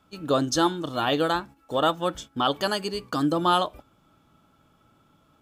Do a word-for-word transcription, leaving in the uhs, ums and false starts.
Ganjam, Rayagada, Koraput, Malkangiri, Kandhamal